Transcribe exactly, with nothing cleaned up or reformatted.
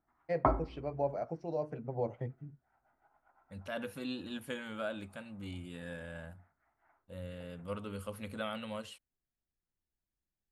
ايه، اخش باب واقف، اخش اوضه واقفل الباب ورايا. انت عارف ايه ال- الفيلم بقى اللي كان بي آه، آه، برضه بيخوفني كده، مع انه ما هوش